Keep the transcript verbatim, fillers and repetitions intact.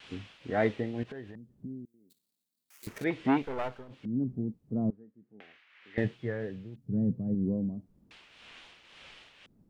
E aí tem muita gente que, que critica lá a Campina por trazer, tipo, gente que é do trap aí, igual, mano.